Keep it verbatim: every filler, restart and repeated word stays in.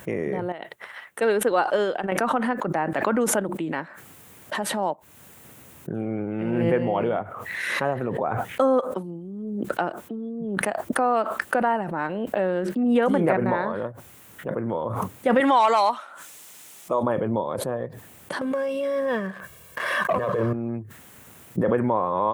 เออนั่นแหละก็เลยรู้สึกว่าเอออันนั้นก็ค่อนข้างกดดันแต่ก็ดูสนุกดีนะถ้าชอบอืมเป็นหมอดีกว่าน่าจะสนุกกว่าเอออืมเอออืมก็ก็ก็ได้แหละมั้งเออมีเยอะเหมือนกันนะอยากเป็นหมออยากเป็นหมอเหรอต่อใหม่เป็นหมอใช่ทำไมอ่ะอยากเป็นอยากเป็นหมอ